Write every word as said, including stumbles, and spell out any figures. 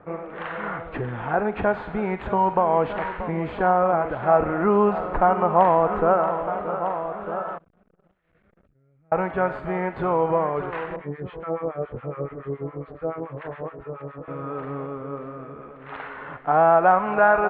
که هر کس بی تو باشد می شود هر روز تنها تر. هر کس بی تو باشد می شود هر روز تنها تر. علم در